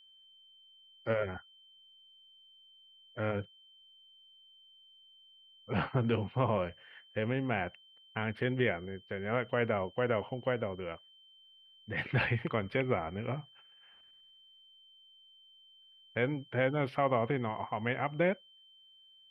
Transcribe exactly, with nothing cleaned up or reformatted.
ờ ờ Đúng rồi, thế mới mệt. Hàng trên biển thì chả nhẽ lại quay đầu, quay đầu không quay đầu được, đến đấy còn chết dở nữa. Thế thế là sau đó thì nó họ mới update.